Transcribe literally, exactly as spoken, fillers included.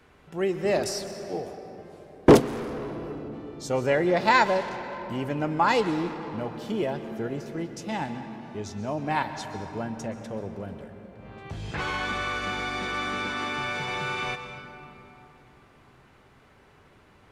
Breathe this. Ooh. So there you have it. Even the mighty Nokia thirty-three ten is no match for the Blendtec Total Blender.